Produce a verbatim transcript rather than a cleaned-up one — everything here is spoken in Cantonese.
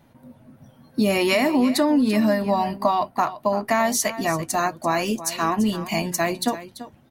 爺爺好鍾意去旺角白布街食油炸鬼炒麵艇仔粥